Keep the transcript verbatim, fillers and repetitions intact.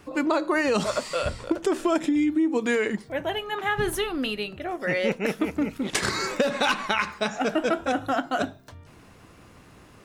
in my grill. What the fuck are you people doing? We're letting them have a Zoom meeting. Get over it.